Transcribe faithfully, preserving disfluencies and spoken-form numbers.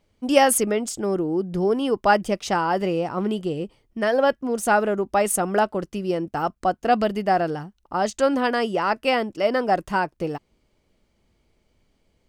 India ಸಿಮೆಂಟ್ಸ್‌ನೋರು Dhoni ಉಪಾಧ್ಯಕ್ಷ ಆದ್ರೆ ಅವ್ನಿಗೆ ನಲವತ್ತಮೂರು ಸಾವಿರ ರೂಪಾಯಿ ಸಂಬ್ಳ ಕೊಡ್ತೀವಿ ಅಂತ ಪತ್ರ ಬರ್ದಿದಾರಲ, ಅಷ್ಟೊಂದ್ ಹಣ ಯಾಕೆ ಅಂತ್ಲೇ ನಂಗರ್ಥ ಆಗ್ತಿಲ್ಲ.